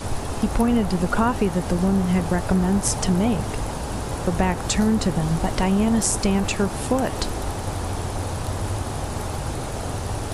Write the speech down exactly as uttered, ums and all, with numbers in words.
He pointed to the coffee that the woman had recommenced to make. Her back turned to them, but Diana stamped her foot.